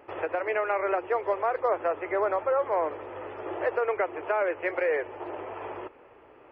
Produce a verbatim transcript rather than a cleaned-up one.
Se termina una relación con Marcos, así que bueno, pero vamos, esto nunca se sabe, siempre